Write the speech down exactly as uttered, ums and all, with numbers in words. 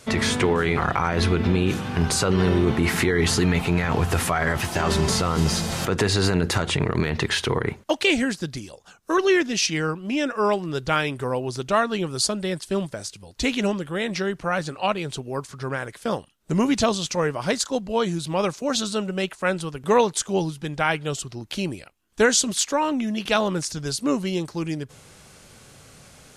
story, our eyes would meet, and suddenly we would be furiously making out with the fire of a thousand suns. But this isn't a touching romantic story. Okay, here's the deal. Earlier this year, Me and Earl and the Dying Girl was the darling of the Sundance Film Festival, taking home the Grand Jury Prize and Audience Award for Dramatic Film. The movie tells the story of a high school boy whose mother forces him to make friends with a girl at school who's been diagnosed with leukemia. There's some strong, unique elements to this movie, including the